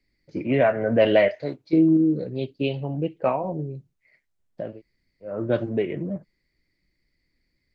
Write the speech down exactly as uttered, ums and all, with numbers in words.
chỉ rành Đà Lạt thôi chứ ở Nha Trang không biết có không nha. Tại vì ở gần biển á.